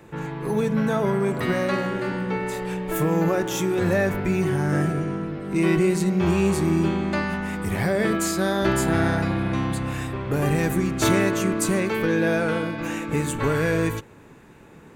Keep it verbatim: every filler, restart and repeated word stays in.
With no regret for what you left behind. It isn't easy, it hurts sometimes, but every chance you take for love is worth